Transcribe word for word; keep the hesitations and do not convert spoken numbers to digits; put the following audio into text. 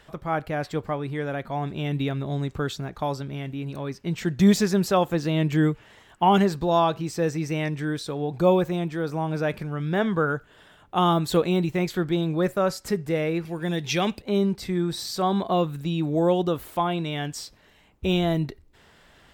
The podcast, you'll probably hear that I call him Andy. I'm the only person that calls him Andy, and he always introduces himself as Andrew. On his blog, he says he's Andrew, so we'll go with Andrew as long as I can remember. Um, so, Andy, thanks for being with us today. We're going to jump into some of the world of finance, and